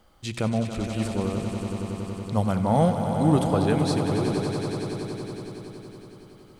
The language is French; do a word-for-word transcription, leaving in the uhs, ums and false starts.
Le médicament peut vivre euh, normalement, ou le troisième, c'est que